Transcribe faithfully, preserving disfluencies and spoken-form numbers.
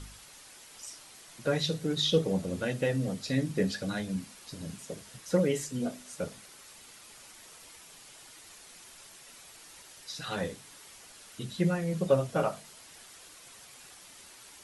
外食しようと思っても大体もうチェーン店しかないんじゃないですか。それは言い過ぎなんですか？はい。駅前とかだったら